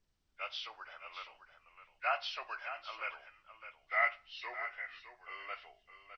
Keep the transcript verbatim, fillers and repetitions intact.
That sobered him a little. That sobered him a little. That sobered him a little.